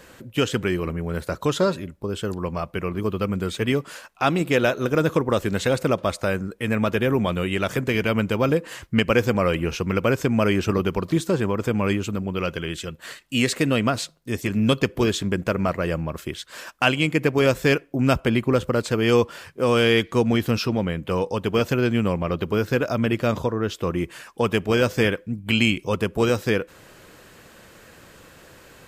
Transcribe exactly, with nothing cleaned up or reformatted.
Yo siempre digo lo mismo en estas cosas, y puede ser broma, pero lo digo totalmente en serio. A mí que la, las grandes corporaciones se gasten la pasta en, en el material humano y en la gente que realmente vale, me parece maravilloso. Me le parecen maravillosos los deportistas y me parece maravilloso en el mundo de la televisión. Y es que no hay más. Es decir, no te puedes inventar más Ryan Murphys. Alguien que te puede hacer unas películas para H B O eh, como hizo en su momento, o te puede hacer The New Normal, o te puede hacer American Horror Story, o te puede hacer Glee, o te puede hacer...